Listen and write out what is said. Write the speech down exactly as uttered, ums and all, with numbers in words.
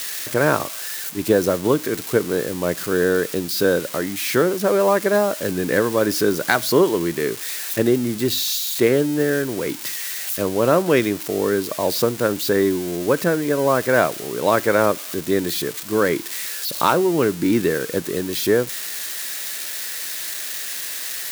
it out, because I've looked at equipment in my career and said, are you sure that's how we lock it out? And then everybody says, absolutely we do. And then you just stand there and wait. And what I'm waiting for is I'll sometimes say, well, what time are you going to lock it out? Well, we lock it out at the end of shift. Great. So I would want to be there at the end of shift.